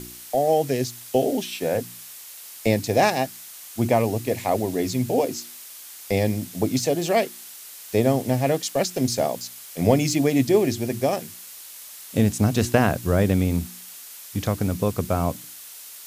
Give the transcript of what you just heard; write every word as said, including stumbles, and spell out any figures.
all this bullshit. And to that, we got to look at how we're raising boys. And what you said is right. They don't know how to express themselves. And one easy way to do it is with a gun. And it's not just that, right? I mean, you talk in the book about